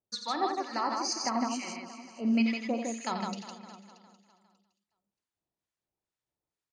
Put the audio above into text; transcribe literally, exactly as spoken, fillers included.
one of the largest townships in Middlesex County.